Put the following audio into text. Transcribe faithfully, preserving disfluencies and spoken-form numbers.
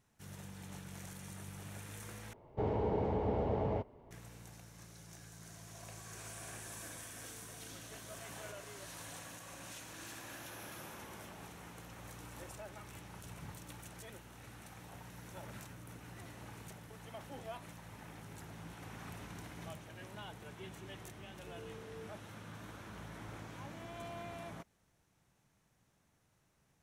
Ultima fuga? No, ce n'è un'altra, dieci metri prima dell'arrivo.